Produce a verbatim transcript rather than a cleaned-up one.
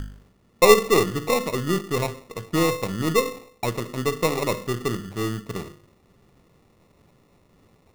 Also, because I used to have to cure some noodles, I can understand what a person is going through.